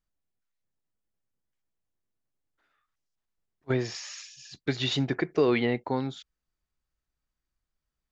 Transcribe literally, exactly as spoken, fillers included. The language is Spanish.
Pues, pues yo siento que todo viene con su